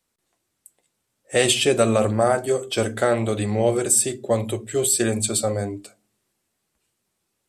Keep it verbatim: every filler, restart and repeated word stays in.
Esce dall'armadio cercando di muoversi quanto più silenziosamente.